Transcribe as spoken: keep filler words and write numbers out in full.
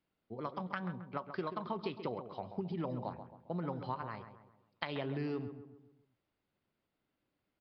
เราต้องตั้งเราคือเราต้องเข้าใจโจทย์ของหุ้นที่ลงก่อนว่ามันลงเพราะอะไรแต่อย่าลืม